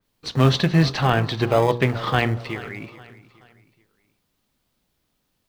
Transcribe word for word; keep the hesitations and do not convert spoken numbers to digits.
devotes most of his time to developing Heim theory.